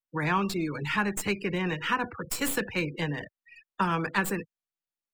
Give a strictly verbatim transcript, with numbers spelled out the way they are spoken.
around you and how to take it in and how to participate in it um, as an